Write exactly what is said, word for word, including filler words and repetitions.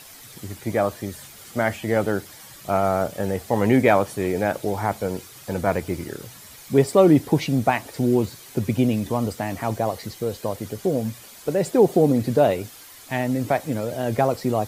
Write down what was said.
the two galaxies smash together, uh, and they form a new galaxy, and that will happen in about a giga year. We're slowly pushing back towards the beginning to understand how galaxies first started to form, but they're still forming today. And in fact, you know, a galaxy like